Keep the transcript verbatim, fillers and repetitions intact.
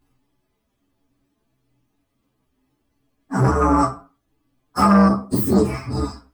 어, 어, 있습니다. 네.